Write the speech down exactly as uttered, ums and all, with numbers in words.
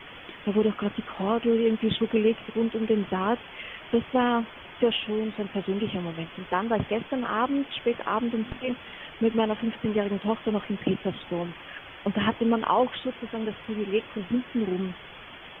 Da wurde auch gerade die Kordel irgendwie so gelegt rund um den Sarg. Das war sehr schön, so ein persönlicher Moment. Und dann war ich gestern Abend, spät Abend um zehn, mit meiner fünfzehnjährigen Tochter noch im Petersdom. Und da hatte man auch sozusagen das Privileg, so hintenrum